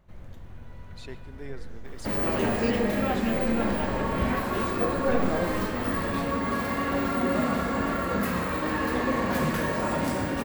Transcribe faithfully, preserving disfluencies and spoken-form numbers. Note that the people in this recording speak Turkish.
şeklinde yazılıyordu. Eskiden